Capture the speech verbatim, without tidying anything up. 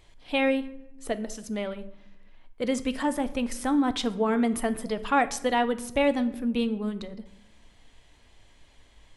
"Harry," said Missus Maylie, "it is because I think so much of warm and sensitive hearts that I would spare them from being wounded."